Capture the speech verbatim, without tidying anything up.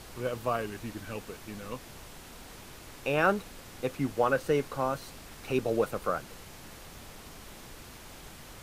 that vibe if you can help it, you know? And, if you want to save costs, table with a friend.